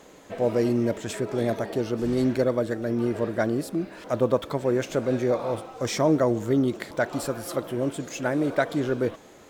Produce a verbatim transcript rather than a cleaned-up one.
Powe i inne prześwietlenia takie, żeby nie ingerować jak najmniej w organizm, a dodatkowo jeszcze będzie osiągał wynik taki satysfakcjonujący, przynajmniej taki, żeby